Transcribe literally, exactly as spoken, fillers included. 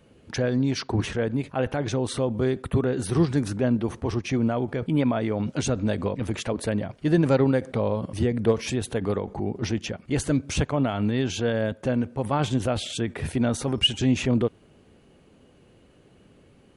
uczelni, szkół średnich, ale także osoby, które z różnych względów porzuciły naukę i nie mają żadnego wykształcenia. Jedyny warunek to wiek do trzydziestego roku życia. Jestem przekonany, że ten poważny zastrzyk finansowy przyczyni się do